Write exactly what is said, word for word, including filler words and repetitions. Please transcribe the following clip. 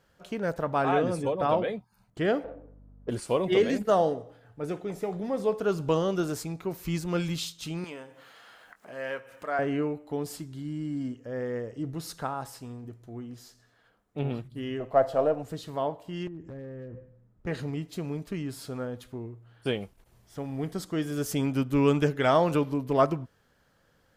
aqui, né, trabalhando ah, eles foram e tal. Também? Quê? Eles foram também? Eles não, mas eu conheci algumas outras bandas, assim, que eu fiz uma listinha é, pra eu conseguir é, ir buscar, assim, depois. Uhum. Porque o Coachella é um festival que é, permite muito isso, né? Tipo, sim. São muitas coisas, assim, do, do underground ou do, do lado